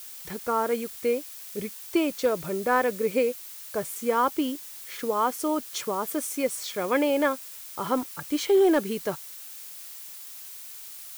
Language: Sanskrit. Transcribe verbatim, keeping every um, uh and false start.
अन्धकारयुक्ते रिक्ते च भण्डारगृहे कस्यापि श्वासोच्छ्वासस्य श्रवणेन अहम् अतिशयेन भीतः।